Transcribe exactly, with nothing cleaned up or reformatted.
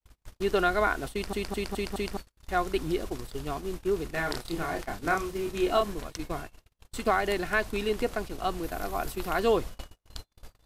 Như tôi nói các bạn là suy suy suy suy suy theo cái định nghĩa của một số nhóm nghiên cứu Việt Nam là suy thoái cả năm thì vì âm gọi suy thoái. Suy thoái đây là hai quý liên tiếp tăng trưởng âm, người ta đã gọi là suy thoái rồi.